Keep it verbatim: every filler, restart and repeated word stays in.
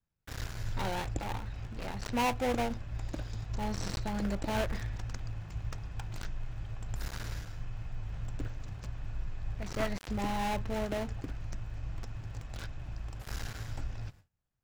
Alright, uh, yeah, small portal. This is falling apart. I said a small portal.